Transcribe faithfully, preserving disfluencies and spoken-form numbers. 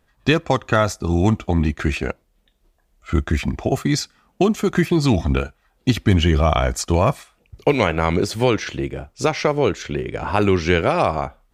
Der Podcast rund um die Küche. Für Küchenprofis und für Küchensuchende. Ich bin Gerard Alsdorf. Und mein Name ist Wollschläger, Sascha Wollschläger. Hallo Gerard.